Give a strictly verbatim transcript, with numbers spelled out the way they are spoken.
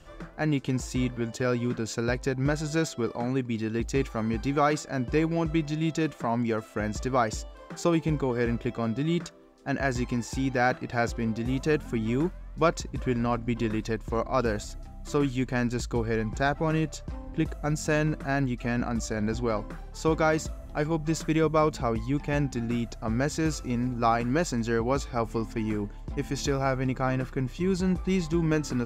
and you can see it will tell you the selected messages will only be deleted from your device and they won't be deleted from your friend's device. So you can go ahead and click on delete, and as you can see that it has been deleted for you, but it will not be deleted for others. So you can just go ahead and tap on it, click unsend, and you can unsend as well. So guys, I hope this video about how you can delete a message in Line Messenger was helpful for you. If you still have any kind of confusion, please do mention